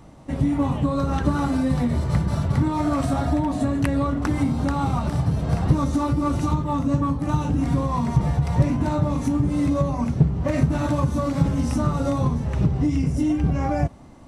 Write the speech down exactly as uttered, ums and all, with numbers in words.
Seguimos toda la tarde, no nos acusen de golpistas, nosotros somos democráticos, estamos unidos, estamos organizados y simplemente...